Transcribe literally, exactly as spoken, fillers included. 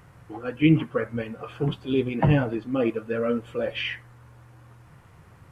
Gingerbread men are forced to live in houses made of their own flesh.